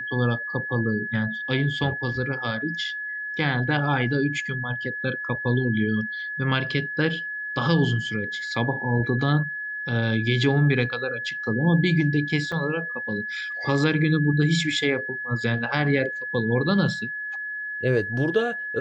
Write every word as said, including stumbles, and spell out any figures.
olarak kapalı. Yani ayın son pazarı hariç genelde ayda üç gün marketler kapalı oluyor. Ve marketler daha uzun süre açık. Sabah altıdan e, gece on bire kadar açık kalıyor ama bir günde kesin olarak kapalı. Pazar günü burada hiçbir şey yapılmaz. Yani her yer kapalı. Orada nasıl? Evet, burada